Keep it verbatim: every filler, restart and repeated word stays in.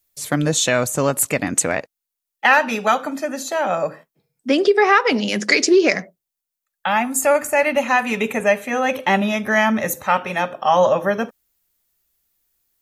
from the show. So let's get into it. Abby, welcome to the show. Thank you for having me. It's great to be here. I'm so excited to have you because I feel like Enneagram is popping up all over the